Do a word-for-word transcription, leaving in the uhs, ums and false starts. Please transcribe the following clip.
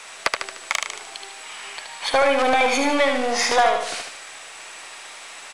Sorry when I zoom in slow.